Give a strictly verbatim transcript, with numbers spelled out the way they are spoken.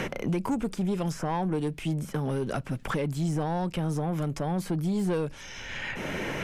Des couples qui vivent ensemble depuis à peu près dix ans, quinze ans, vingt ans se disent...